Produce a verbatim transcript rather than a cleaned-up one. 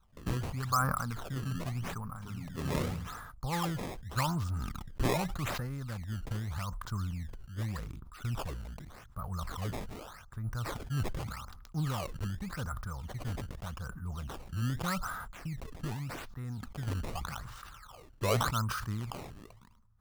der hierbei eine führende Position einnimmt. Boris Johnson, proud to say that U K helped to lead the way. Schön vollmundig. Bei Olaf Scholz klingt das nicht danach. Unser Politikredakteur und Titelexperte Lorenz Lineker zieht für uns den Gesamtvergleich. Deutschland steht